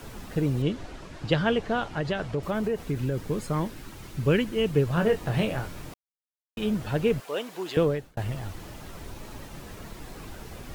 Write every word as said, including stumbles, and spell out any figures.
ᱟᱹᱠᱷᱨᱤᱧᱤᱡ ᱡᱟᱦᱟᱸ ᱞᱮᱠᱟ ᱟᱡᱟᱜ ᱫᱚᱠᱟᱱ ᱨᱮ ᱛᱤᱨᱞᱟᱹ ᱠᱚ ᱥᱟᱶ ᱵᱟᱹᱲᱤᱡ ᱮ ᱵᱮᱵᱷᱟᱨᱮᱫ ᱛᱟᱦᱮᱸᱜᱼᱟ, ᱤᱧ ᱵᱷᱟᱜᱮ ᱵᱟᱹᱧ ᱵᱩᱡᱷᱟᱹᱣᱮᱫ ᱛᱟᱦᱮᱸᱜᱼᱟ ᱾